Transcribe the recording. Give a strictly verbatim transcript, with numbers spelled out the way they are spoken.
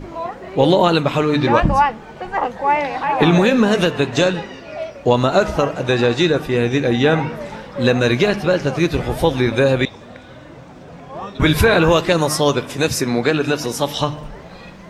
والله اعلم بحاله ايه دلوقتي. المهم هذا الدجال وما اكثر الدجاجيل في هذه الايام. لما رجعت بقى لتدريس الحفاظ للذهبي، بالفعل هو كان صادق في نفس المجلد نفس الصفحة